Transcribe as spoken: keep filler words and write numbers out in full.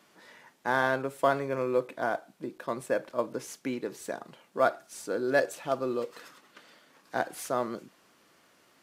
And we're finally going to look at the concept of the speed of sound. Right, so let's have a look at some